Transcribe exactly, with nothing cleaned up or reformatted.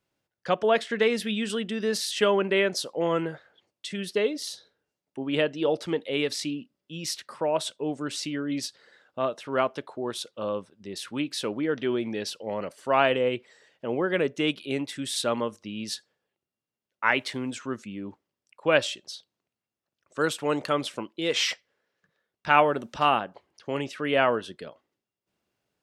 Couple extra days. We usually do this show and dance on Tuesdays, but we had the Ultimate A F C East crossover series uh, throughout the course of this week. So we are doing this on a Friday, and we're going to dig into some of these iTunes review questions. First one comes from Ish, Power to the Pod, twenty-three hours ago.